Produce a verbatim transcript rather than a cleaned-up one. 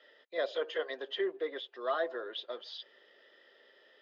Yeah, so true. I mean, the two biggest drivers of